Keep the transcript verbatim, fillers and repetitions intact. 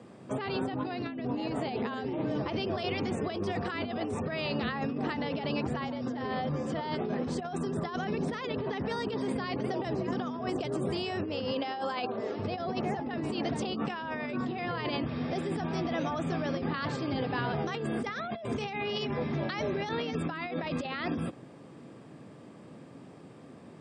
Exciting stuff going on with music. Um, I think later this winter, kind of in spring, I'm kind of getting excited to, to show some stuff. I'm excited because I feel like it's a side that sometimes people don't always get to see of me, you know, like they only sometimes see the Take or Caroline, and this is something that I'm also really passionate about. My sound is very, I'm really inspired by dance.